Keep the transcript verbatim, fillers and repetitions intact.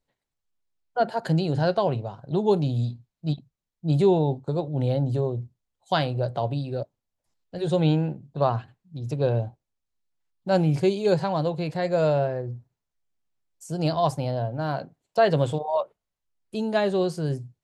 那他肯定有他的道理吧？如果你你你就隔个五年你就换一个倒闭一个，那就说明对吧？你这个，那你可以一个餐馆都可以开个十年二十年的，那再怎么说，应该说是